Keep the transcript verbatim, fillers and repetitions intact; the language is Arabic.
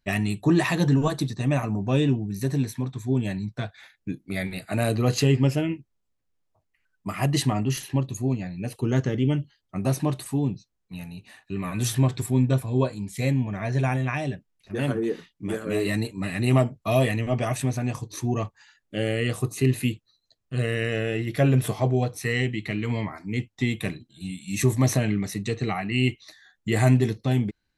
يعني كل حاجه دلوقتي بتتعمل على الموبايل وبالذات السمارت فون. يعني انت، يعني انا دلوقتي شايف مثلا ما حدش ما عندوش سمارت فون. يعني الناس كلها تقريبا عندها سمارت فونز. يعني اللي ما عندوش سمارت فون ده فهو انسان منعزل عن العالم دي تماما. حقيقة، دي ما ما- حقيقة. يعني ما يعني ما اه يعني ما بيعرفش مثلا ياخد صورة، آه ياخد سيلفي، آه يكلم صحابه واتساب، يكلمهم على النت، يكل- ي- يشوف مثلا المسجات اللي عليه، يهندل التايم